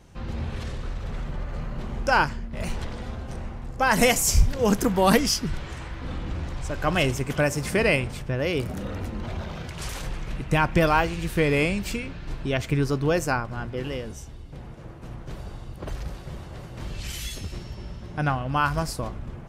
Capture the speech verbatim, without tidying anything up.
Tá, é... parece outro boss. Só calma aí, esse aqui parece ser diferente, pera aí. E tem uma pelagem diferente. E acho que ele usa duas armas, beleza. Ah não, é uma arma só.